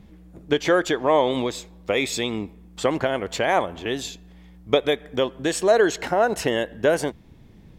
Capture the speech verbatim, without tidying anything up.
The church at Rome was facing some kind of challenges, but the, the, this letter's content doesn't